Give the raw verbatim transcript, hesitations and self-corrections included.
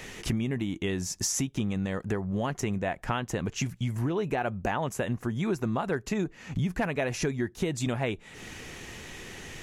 community is seeking and they're they're wanting that content. But you've you've really got to balance that. And for you as the mother too, you've kind of got to show your kids, you know, hey,